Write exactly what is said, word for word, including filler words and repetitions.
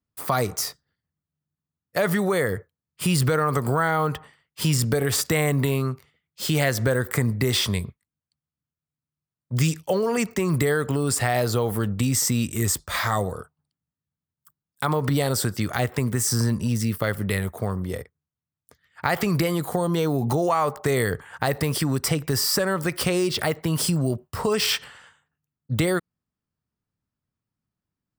fight. Everywhere. He's better on the ground. He's better standing. He has better conditioning. The only thing Derrick Lewis has over D C is power. I'm going to be honest with you. I think this is an easy fight for Daniel Cormier. I think Daniel Cormier will go out there. I think he will take the center of the cage. I think he will push Derrick